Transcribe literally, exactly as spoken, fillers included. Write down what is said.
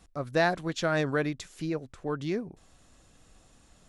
of that which I am ready to feel toward you.